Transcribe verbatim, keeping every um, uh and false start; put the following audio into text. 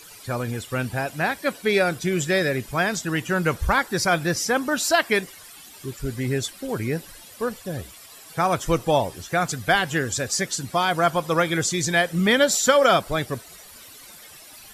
telling his friend Pat McAfee on Tuesday that he plans to return to practice on December second, which would be his fortieth birthday. College football, Wisconsin Badgers at six and five wrap up the regular season at Minnesota, playing for